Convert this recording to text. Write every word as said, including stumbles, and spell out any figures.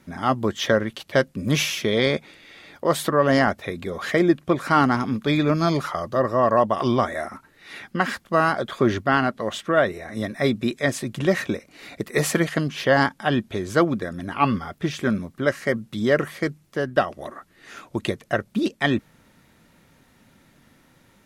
نابو تشاركتت نشي أستراليات هيجو خيلت بالخانة مطيلنا الخاضر غارب الله يا مختبة تخجبانة أستراليا ين أي بي اس جلخلة اتأسرخ مشاء ألبي زودة من عما بشلن مبلخة بيرخت داور وكت أربي ألبي